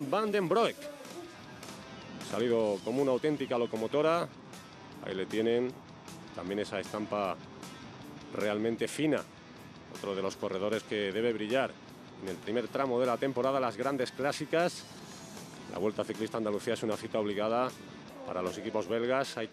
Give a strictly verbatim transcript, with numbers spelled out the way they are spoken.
Van den Broek. Salido como una auténtica locomotora. Ahí le tienen. También esa estampa realmente fina. Otro de los corredores que debe brillar en el primer tramo de la temporada, las grandes clásicas. La Vuelta Ciclista Andalucía es una cita obligada para los equipos belgas. Hay